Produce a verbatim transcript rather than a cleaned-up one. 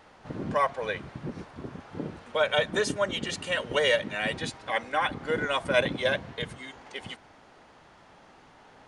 properly. But I, this one you just can't weigh it, and I just I'm not good enough at it yet. If you if you